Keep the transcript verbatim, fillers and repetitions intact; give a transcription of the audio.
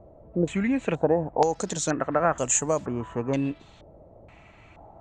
Mas'uuliyiin sarsare oo ka tirsan dhaqdhaqaaqa Al-Shabaab ayaa sheegeen